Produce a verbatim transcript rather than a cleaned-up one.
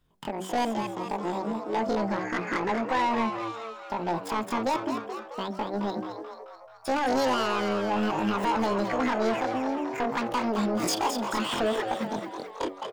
thường xuyên và tôi thấy đôi khi mình hỏi hỏi hỏi đông qua để cho cho biết đấy kiểu như thế. Chứ hầu như là vợ mình cũng hầu như không không quan tâm đến chuyện quá khứ.